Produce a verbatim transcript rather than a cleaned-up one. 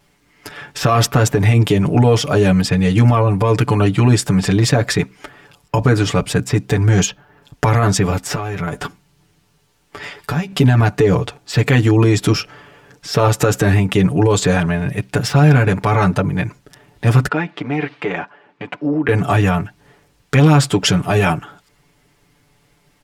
Saastaisten henkien ulosajamisen ja Jumalan valtakunnan julistamisen lisäksi opetuslapset sitten myös paransivat sairaita. Kaikki nämä teot, sekä julistus, saastaisten henkien ulosajaminen että sairaiden parantaminen, ne ovat kaikki merkkejä nyt uuden ajan, pelastuksen ajan